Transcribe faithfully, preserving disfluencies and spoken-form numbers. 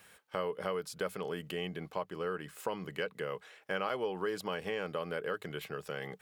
how how it's definitely gained in popularity from the get-go. And I will raise my hand on that air conditioner thing.